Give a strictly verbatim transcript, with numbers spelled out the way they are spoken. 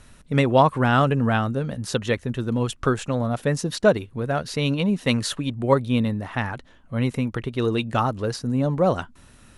You may walk round and round them and subject them to the most personal and offensive study without seeing anything Swedenborgian in the hat or anything particularly godless in the umbrella.